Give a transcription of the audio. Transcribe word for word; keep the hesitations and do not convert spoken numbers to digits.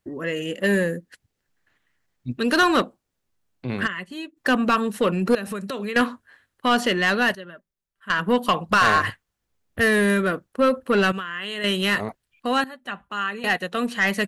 อะไรอย่างงี้เออมันก็ต้องแบบอืมหาที่กำบังฝนเผื่อฝนตกนี่เนาะพอเสร็จแล้วก็อาจจะแบบหาพวกของป่าอ่าเออแบบพวกผลไม้อะไรอย่างเงี้ยอ่าเพราะว่าถ้าจับปลานี่อาจจะต้องใช้ส